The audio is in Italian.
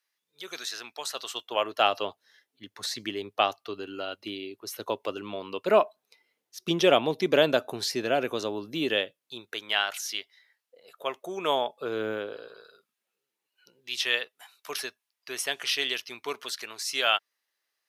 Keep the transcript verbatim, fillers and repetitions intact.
Io credo sia s un po' stato sottovalutato il possibile impatto del di questa Coppa del Mondo, però spingerà molti brand a considerare cosa vuol dire impegnarsi. E qualcuno, uhm, dice: "Forse dovresti anche sceglierti un purpose che non sia"